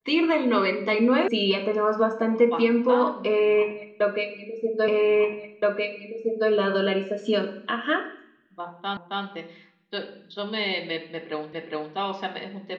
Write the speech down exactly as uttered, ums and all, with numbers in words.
partir del noventa y nueve, sí, ya tenemos bastante tiempo eh, lo que viene siendo, eh, lo que viene siendo la dolarización. Ajá. Bastante. Yo, yo me, me, me, pregun- me preguntaba, o sea, me- es un tema